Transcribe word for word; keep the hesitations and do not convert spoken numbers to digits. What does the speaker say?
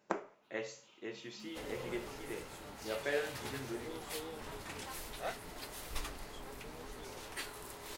as as you see, as you can see that their parents didn't really